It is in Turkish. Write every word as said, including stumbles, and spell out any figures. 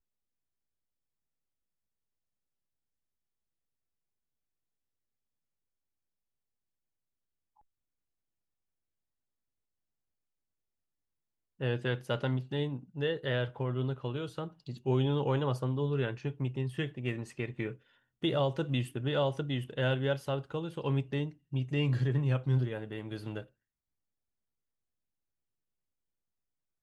Evet, evet, zaten mid lane'de eğer koridorunda kalıyorsan hiç oyununu oynamasan da olur yani. Çünkü mid lane sürekli gezmesi gerekiyor. Bir altı bir üstü, bir altı bir üstü. Eğer bir yer sabit kalıyorsa o mid lane, mid lane görevini yapmıyordur yani benim gözümde.